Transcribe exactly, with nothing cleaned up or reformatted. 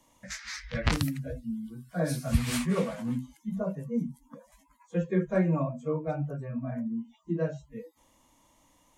役人たちに訴えるために広場に引き立てていって、そして二人の長官たちの前に引き出して、